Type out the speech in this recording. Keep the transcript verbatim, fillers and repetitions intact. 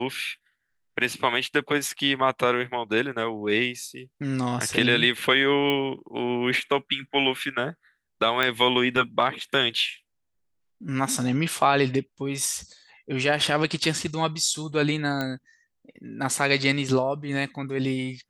Luffy. Principalmente depois que mataram o irmão dele, né? O Ace. Nossa, Aquele ali ele. foi o, o estopim pro Luffy, né? Dar uma evoluída bastante. Nossa, nem me fale. Depois eu já achava que tinha sido um absurdo ali na, na saga de Enies Lobby, né? Quando ele